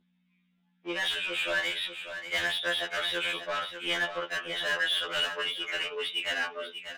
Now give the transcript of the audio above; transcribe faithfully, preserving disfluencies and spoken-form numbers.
Diversos usuaris ja han expressat el seu suport i han aportat més dades sobre la política lingüística d'Apple.